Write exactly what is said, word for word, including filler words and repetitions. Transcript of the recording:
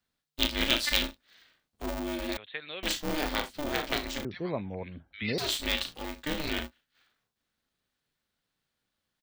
I lytter til. Og øh, jeg fortælle noget, vi skulle have haft på her klokken syv. Det var Morten Messerschmidt om Gyngende.